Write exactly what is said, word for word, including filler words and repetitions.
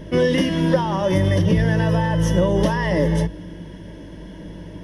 Leapfrog in the hearing of that Snow White.